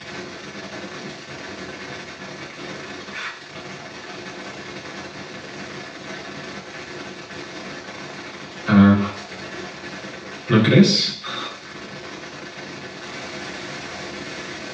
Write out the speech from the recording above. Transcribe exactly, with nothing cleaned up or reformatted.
Uh, ¿No crees?